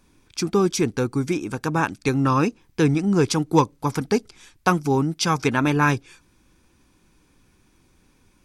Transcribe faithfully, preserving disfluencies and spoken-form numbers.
Chúng tôi chuyển tới quý vị và các bạn tiếng nói từ những người trong cuộc qua phân tích tăng vốn cho Vietnam Airlines.